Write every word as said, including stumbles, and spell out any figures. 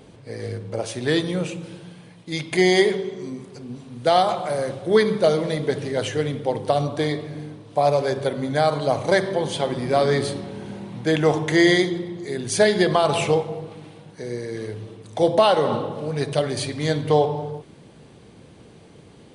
eh, brasileños y que da eh, cuenta de una investigación importante para determinar las responsabilidades de los que el seis de marzo eh, coparon un establecimiento